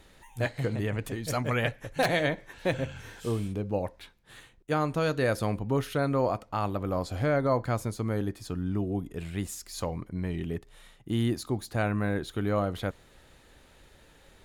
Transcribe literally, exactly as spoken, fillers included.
Jag kunde ge mig tusan på det. Underbart. Jag antar att det är som på börsen då, att alla vill ha så hög avkastning som möjligt till så låg risk som möjligt. I skogstermer skulle jag översätta